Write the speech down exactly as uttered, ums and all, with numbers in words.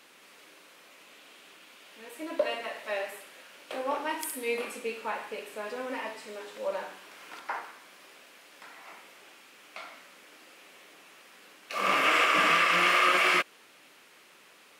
I'm just going to blend that first. I want my smoothie to be quite thick, so I don't want to add too much water.